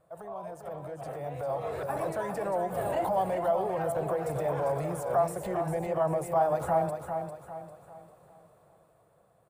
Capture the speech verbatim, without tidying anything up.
Everyone has been good to Danville. Attorney General Kwame Raoul has been great to Danville. He's prosecuted many of our most violent crimes.